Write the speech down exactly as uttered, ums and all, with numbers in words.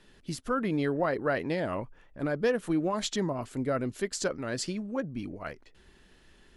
He's pretty near white right now, and I bet if we washed him off and got him fixed up nice, he would be white.